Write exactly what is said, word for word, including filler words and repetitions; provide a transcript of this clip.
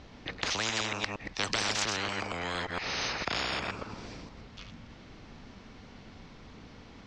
cleaning their bathroom or